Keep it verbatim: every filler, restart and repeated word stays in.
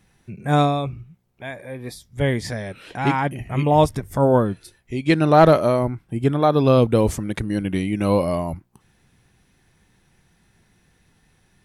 Um, it's very sad. He, I, I'm he, lost it for words. He getting a lot of um, he getting a lot of love though from the community. You know, um,